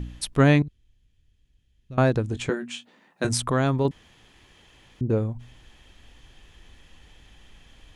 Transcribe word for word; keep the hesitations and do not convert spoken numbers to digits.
sprang side of the church and scrambled window.